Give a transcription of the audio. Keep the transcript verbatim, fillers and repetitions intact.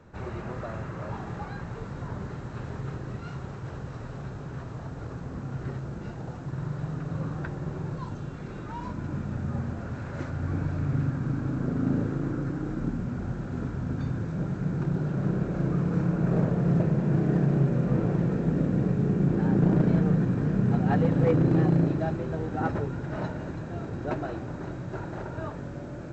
Alin rin na, hindi namin nangugapon. Gamay.